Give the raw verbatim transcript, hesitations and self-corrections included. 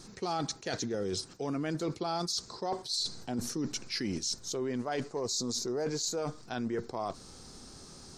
plant categories: ornamental plants, crops, and fruit trees. So we invite persons to register and be a part.